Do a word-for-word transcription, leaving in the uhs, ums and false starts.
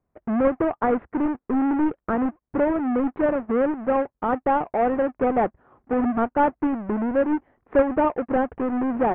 मोटो आईस्क्रीम इमली आणि प्रो नेचर व्हेल गंव आटा ऑर्डर केल्यात, पूण म्हाका ती डिलिव्हरी चौदा उपरांत केल्ली जाय.